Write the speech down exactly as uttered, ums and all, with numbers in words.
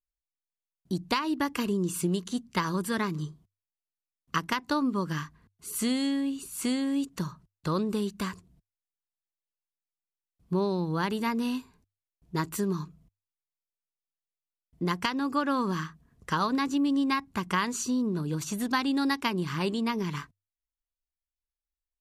痛いばかりに澄み切った青空に、赤とんぼがスーイスーイと飛んでいた。もう終わりだね、夏も。中野五郎は顔なじみになった監視員の吉ずばりの中に入りながら、